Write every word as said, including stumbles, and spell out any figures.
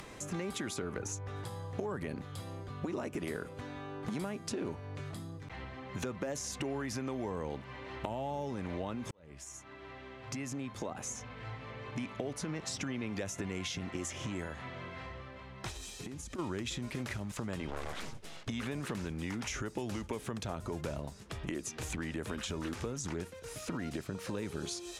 Nature Service. Oregon. We like it here. You might too. The best stories in the world, all in one place. Disney Plus. The ultimate streaming destination is here. Inspiration can come from anywhere, even from the new Triple Lupa from Taco Bell. It's three different chalupas with three different flavors.